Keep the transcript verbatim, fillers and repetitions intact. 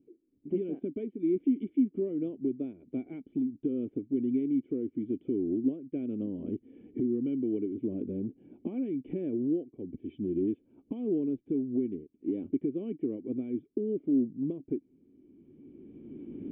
you know, so basically, if you if you've grown up with that that absolute dearth of winning any trophies at all, like Dan and I, who remember what it was like then, I don't care what competition it is. I want us to win it. Yeah. Because I grew up with those awful Muppet